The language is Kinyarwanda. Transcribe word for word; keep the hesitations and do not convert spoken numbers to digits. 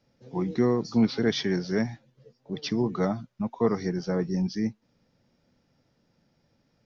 uburyo bw'imisoreshereze ku kibuga no korohereza abagenzi